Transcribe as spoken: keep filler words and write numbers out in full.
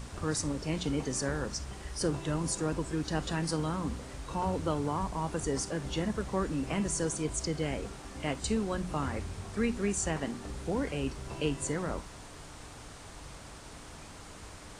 personal attention it deserves. So don't struggle through tough times alone. Call the law offices of Jennifer Courtney and Associates today at two one five, three three seven, four eight eight zero.